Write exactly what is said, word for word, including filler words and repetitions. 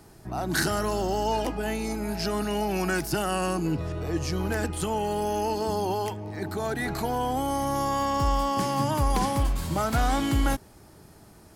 من خراب این جنونتم، به جون تو یه کاری کن. منم